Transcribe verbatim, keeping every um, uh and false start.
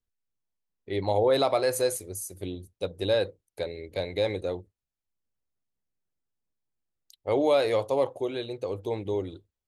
إيه، ما هو يلعب عليه اساسي، بس في التبديلات كان كان جامد قوي. هو يعتبر كل اللي انت قلتهم دول